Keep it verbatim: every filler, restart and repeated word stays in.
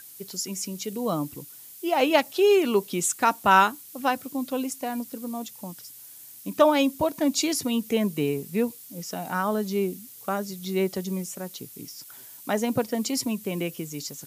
em sentido amplo. E aí, aquilo que escapar vai para o controle externo do Tribunal de Contas. Então, é importantíssimo entender, viu? Isso é a aula de quase direito administrativo, isso. Mas é importantíssimo entender que existe essa